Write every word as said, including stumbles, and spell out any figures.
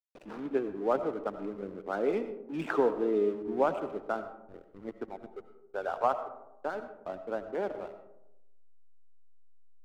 civiles uruguayos que están viviendo en Israel, hijos de uruguayos que están en este momento de la base militar para entrar en guerra.